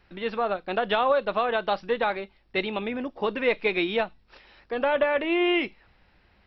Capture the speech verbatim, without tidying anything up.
ਜਜ਼ਬਾਤ ਕਹਿੰਦਾ ਜਾ ਓਏ ਦਫਾ ਹੋ ਜਾ, ਦੱਸ ਦੇ ਜਾ ਕੇ, ਤੇਰੀ ਮੰਮੀ ਮੈਨੂੰ ਖੁਦ ਵੇਖ ਕੇ ਗਈ ਆ। ਕਹਿੰਦਾ ਡੈਡੀ